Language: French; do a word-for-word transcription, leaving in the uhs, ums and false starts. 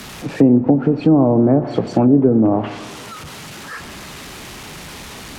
fait une confession à Homer sur son lit de mort.